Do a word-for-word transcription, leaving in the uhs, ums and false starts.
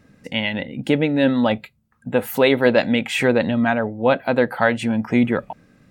and giving them like the flavor that makes sure that no matter what other cards you include, you're